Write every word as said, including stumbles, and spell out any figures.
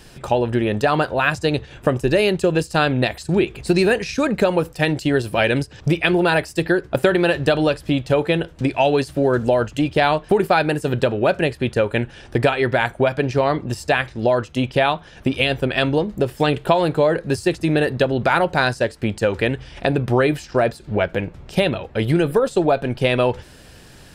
Call of Duty endowment lasting from today until this time next week. So the event should come with ten tiers of items: the emblematic sticker, a thirty minute double X P token, the always forward large decal, forty-five minutes of a double weapon X P token, the got your back weapon charm, the stacked large decal, the anthem emblem, the flanked calling card, the sixty minute double battle pass X P token, and the Brave Stripes weapon camo, a universal weapon camo